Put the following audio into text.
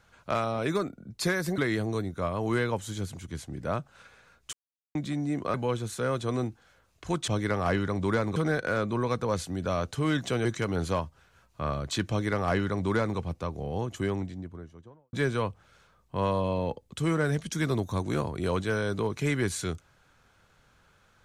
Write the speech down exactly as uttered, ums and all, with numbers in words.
아, 이건 제 생각에 한 거니까 오해가 없으셨으면 좋겠습니다. 조진님, 아, 뭐 하셨어요? 저는 포착이랑 아유랑 노래하는 거 전에 에, 놀러 갔다 왔습니다. 토요일 저녁 이렇게 하면서 아, 집학이랑 아유랑 노래하는 거 봤다고 조영진님 보내주셨죠. 저는 어제 저 어, 토요일에는 해피투게더 녹화하고요. 예, 어제도 케이비에스